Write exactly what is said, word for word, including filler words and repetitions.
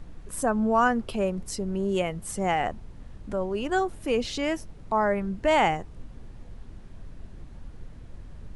Someone came to me and said, "The little fishes are in bed."